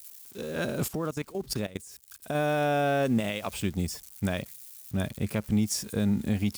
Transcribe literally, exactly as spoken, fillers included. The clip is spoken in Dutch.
uh, voordat ik optreed? Uh, nee, absoluut niet. Nee, nee, ik heb niet een, een